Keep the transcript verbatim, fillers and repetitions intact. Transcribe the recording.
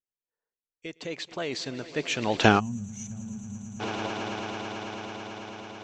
It takes place in the fictional town